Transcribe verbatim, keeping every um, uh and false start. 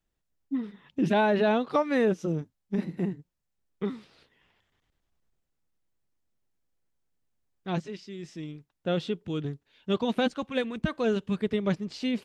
Já, já é um começo. Assisti, sim. Até o Shippuden. Eu confesso que eu pulei muita coisa, porque tem bastante